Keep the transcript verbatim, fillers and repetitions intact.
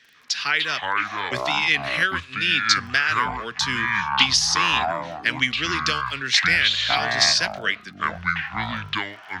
tied up with the inherent need to matter or to be seen, and we really don't understand how to separate the two.